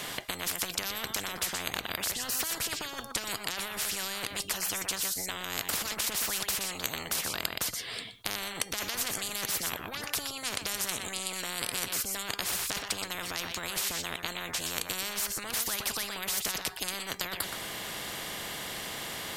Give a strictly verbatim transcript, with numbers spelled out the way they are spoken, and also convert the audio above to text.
and if they don't, then I'll try others. You know, some people don't ever feel it because they're just not consciously tuned into it. And that doesn't mean it's not working, it doesn't mean that it's not affecting their vibration, their energy. It is most likely more stuck in their